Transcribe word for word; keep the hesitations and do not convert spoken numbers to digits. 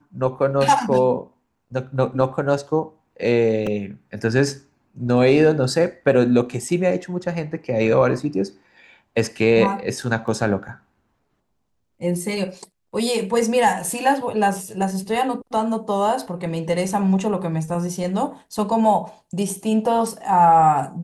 no conozco, no, no, no conozco, eh, entonces no he ido, no sé, pero lo que sí me ha dicho mucha gente que ha ido a varios sitios es que Ajá. es una cosa loca. En serio. Oye, pues mira, sí las, vo- las, las estoy anotando todas porque me interesa mucho lo que me estás diciendo. Son como distintos, ah,